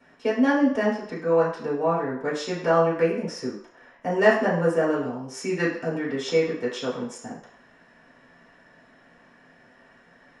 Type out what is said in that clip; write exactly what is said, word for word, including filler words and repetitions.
He had not intended to go into the water, but she had donned her bathing suit and left Mademoiselle alone, seated under the shade of the children's tent.